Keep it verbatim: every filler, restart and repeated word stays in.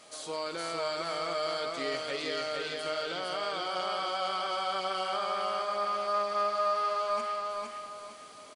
الصلاة حي على الفلاح.